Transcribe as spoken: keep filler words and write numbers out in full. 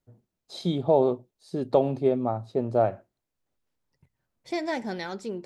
气候是冬天吗？现在现在可能要进